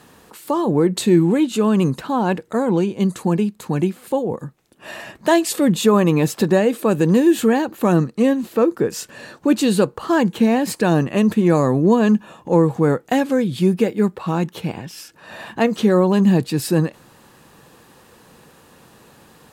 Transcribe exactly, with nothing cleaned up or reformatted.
forward to rejoining Todd early in twenty twenty-four. Thanks for joining us today for the News Wrap from In Focus, which is a podcast on N P R One or wherever you get your podcasts. I'm Carolyn Hutchison.